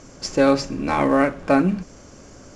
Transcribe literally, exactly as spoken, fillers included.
Sales Navratan